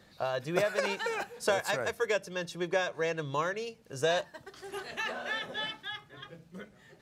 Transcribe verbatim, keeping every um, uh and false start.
Uh, do we have any? Sorry, I, right. I forgot to mention we've got Random Marnie. Is that?